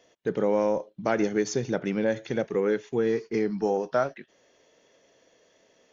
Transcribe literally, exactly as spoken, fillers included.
Lo he probado varias veces. La primera vez que la probé fue en Bogotá, que